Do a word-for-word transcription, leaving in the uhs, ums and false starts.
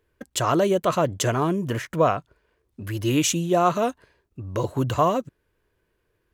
चालयतः जनान् दृष्ट्वा विदेशीयाः बहुधा